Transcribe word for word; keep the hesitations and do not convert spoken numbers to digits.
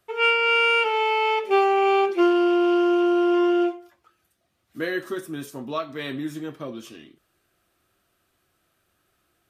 Merry Christmas from Block Band Music and Publishing.